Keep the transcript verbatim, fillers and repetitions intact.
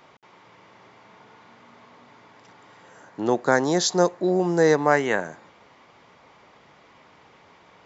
ну конечно умная моя